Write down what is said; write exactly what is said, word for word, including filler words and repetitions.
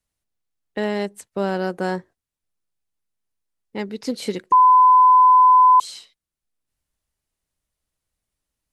Evet bu arada. Ya bütün çürük